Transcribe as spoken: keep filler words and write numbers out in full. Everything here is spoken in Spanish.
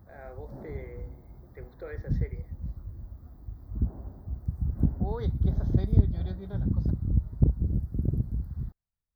a vos te, te gustó esa serie? Uy, es que esa serie yo creo que era de las cosas